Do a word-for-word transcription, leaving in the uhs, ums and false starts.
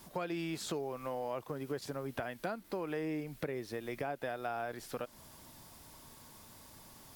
Quali sono alcune di queste novità? Intanto le imprese legate alla ristorazione